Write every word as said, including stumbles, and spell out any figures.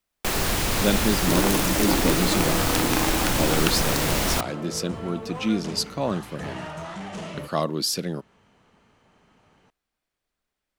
Then his mother and his brothers arrived. While they were standing outside, they sent word to Jesus, calling for him. The crowd was sitting around.